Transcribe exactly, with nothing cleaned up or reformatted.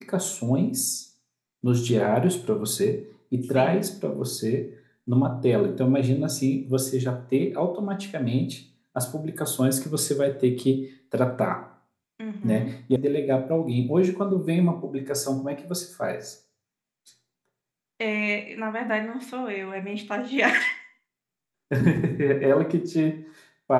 notificações nos diários para você e Sim. traz para você numa tela. Então, imagina assim, você já ter automaticamente as publicações que você vai ter que tratar, uhum. né? E delegar para alguém. Hoje, quando vem uma publicação, como é que você faz? É, na verdade, não sou eu, é minha estagiária. Ela que te